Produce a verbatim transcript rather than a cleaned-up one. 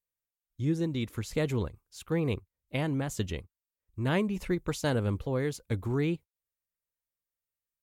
Use Indeed for scheduling, screening, and messaging. ninety-three percent of employers agree.